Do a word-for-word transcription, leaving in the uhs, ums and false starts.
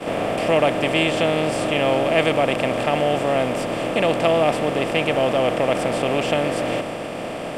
product divisions, you know, everybody can come over and, you know, tell us what they think about our products and solutions.